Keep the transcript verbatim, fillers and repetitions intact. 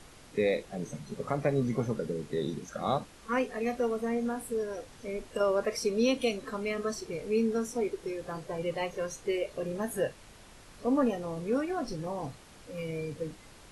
で、アリさん、ちょっと簡単に自己紹介いただいていいですか？はい、ありがとうございます。えっと、私、三重県亀山市でウィンドソイルという団体で代表しております。主にあの、乳幼児の、えーと、